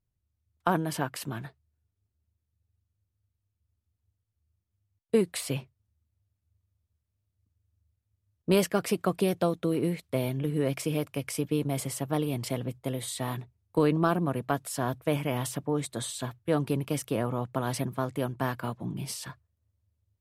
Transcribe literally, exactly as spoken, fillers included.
Anna Saksman. Yksi. Mieskaksikko kietoutui yhteen lyhyeksi hetkeksi viimeisessä välienselvittelyssään, kuin marmoripatsaat vehreässä puistossa jonkin keski-eurooppalaisen valtion pääkaupungissa.